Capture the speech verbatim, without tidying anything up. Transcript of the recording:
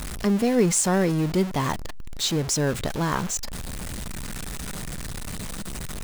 "I'm very sorry you did that," she observed at last.